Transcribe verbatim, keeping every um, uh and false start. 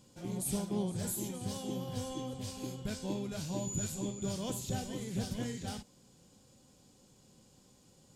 عیسامون شد به قول حافظ درست شبیه پیغمبر